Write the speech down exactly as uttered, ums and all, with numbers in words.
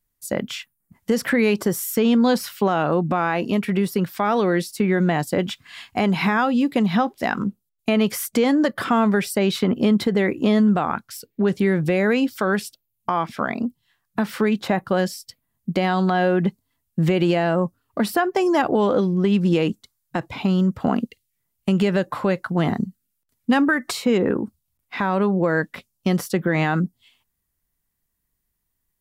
message. This creates a seamless flow by introducing followers to your message and how you can help them, and extend the conversation into their inbox with your very first offering, a free checklist, download, video, or something that will alleviate a pain point and give a quick win. Number two, how to work Instagram